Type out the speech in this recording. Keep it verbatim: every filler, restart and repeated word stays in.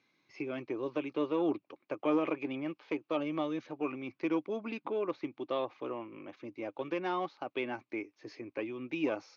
Básicamente dos delitos de hurto. De acuerdo al requerimiento efectuado en la misma audiencia por el Ministerio Público, los imputados fueron en definitiva condenados a penas de sesenta y un días